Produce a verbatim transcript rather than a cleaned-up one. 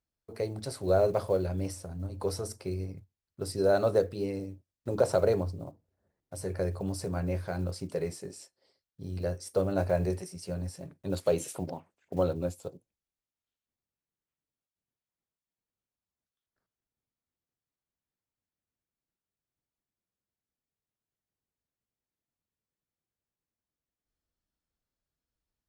porque hay muchas jugadas bajo la mesa, ¿no? Y cosas que los ciudadanos de a pie nunca sabremos, ¿no? Acerca de cómo se manejan los intereses y las, toman las grandes decisiones en, en los países como, como los nuestros.